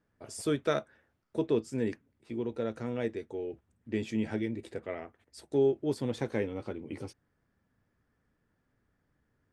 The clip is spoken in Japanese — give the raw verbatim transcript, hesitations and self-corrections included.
そういったことを常に日頃から考えて、こう、練習に励んできたから、そこをその社会の中でも生かす。